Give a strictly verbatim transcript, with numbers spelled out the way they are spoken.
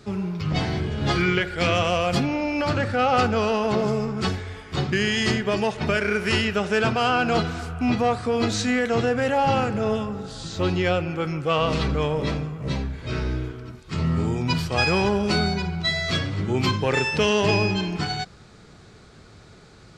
Lejano, lejano, íbamos perdidos de la mano bajo un cielo de verano, soñando en vano. Un farol, un portón